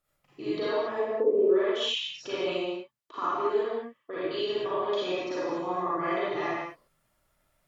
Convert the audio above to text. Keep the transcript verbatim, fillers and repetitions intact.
You don't have to be rich, skinny, popular, or even only capable to perform a random act.